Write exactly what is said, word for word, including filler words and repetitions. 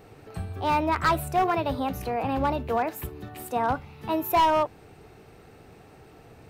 And I still wanted a hamster, and I wanted dwarfs still. And so